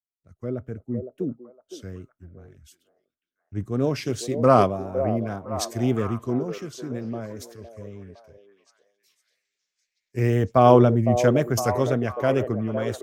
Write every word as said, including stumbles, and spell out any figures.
da quella per cui tu sei il maestro. Riconoscersi, brava Rina, mi scrive, riconoscersi nel maestro che è in te. E Paola mi dice, a me questa cosa mi accade col mio maestro